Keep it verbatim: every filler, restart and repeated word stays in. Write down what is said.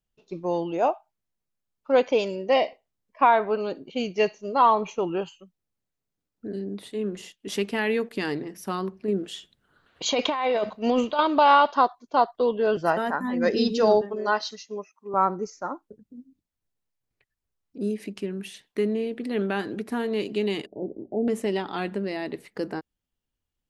gibi oluyor. Proteini de karbonhidratını da almış oluyorsun. Hmm, şeymiş. Şeker yok yani. Sağlıklıymış. Şeker yok. Muzdan bayağı tatlı tatlı oluyor zaten. Hani Zaten böyle iyice geliyor, evet. olgunlaşmış muz kullandıysan. İyi fikirmiş. Deneyebilirim. Ben bir tane gene o, o mesela Arda veya Refika'dan